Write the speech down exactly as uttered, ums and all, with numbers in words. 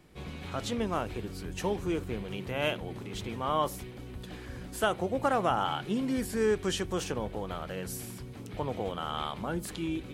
はちメガヘルツ 調布 エフエム にてお送りしています。さあここからはインディーズプッシュプッシュのコーナーです。このコーナー毎月